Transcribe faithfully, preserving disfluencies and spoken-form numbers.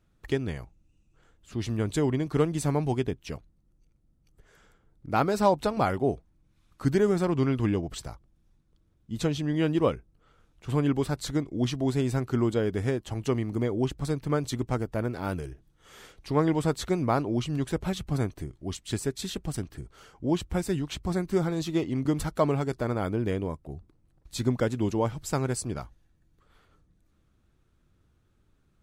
겠네요. 수십 년째 우리는 그런 기사만 보게 됐죠. 남의 사업장 말고 그들의 회사로 눈을 돌려봅시다. 이천십육 년 일월 조선일보 사측은 오십오 세 이상 근로자에 대해 정점임금의 오십 퍼센트만 지급하겠다는 안을, 중앙일보 사측은 만 오십육 세 팔십 퍼센트, 오십칠 세 칠십 퍼센트, 오십팔 세 육십 퍼센트 하는 식의 임금 삭감을 하겠다는 안을 내놓았고 지금까지 노조와 협상을 했습니다.